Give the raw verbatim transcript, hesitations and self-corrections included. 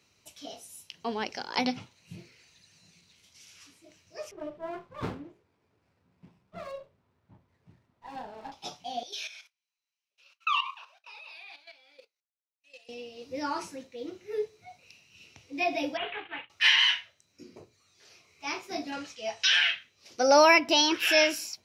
Kiss. Oh my god. Let's wait for our friends. Hey. Oh, hey. Hey. They're all sleeping. And then they wake up like, that's the jump scare. Ballora dances.